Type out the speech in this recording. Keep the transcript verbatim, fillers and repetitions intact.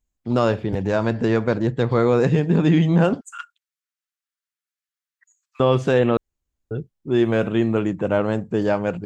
No, definitivamente yo perdí este juego de, de adivinanza. No sé, no sé. Sí, me rindo, literalmente ya me rindo.